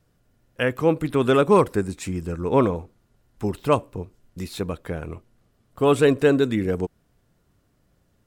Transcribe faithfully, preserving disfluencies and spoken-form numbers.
È compito della corte deciderlo, o no? Purtroppo, disse Baccano. Cosa intende dire avvocato?